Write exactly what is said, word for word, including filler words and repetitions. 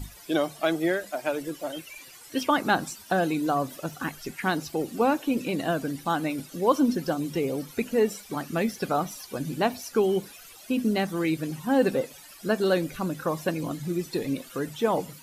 you know, I'm here. I had a good time. Despite Matt's early love of active transport, working in urban planning wasn't a done deal because, like most of us, when he left school, he'd never even heard of it, let alone come across anyone who was doing it for a job.